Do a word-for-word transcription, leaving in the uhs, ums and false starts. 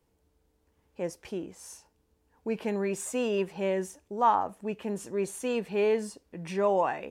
His peace. We can receive His love. We can receive His joy.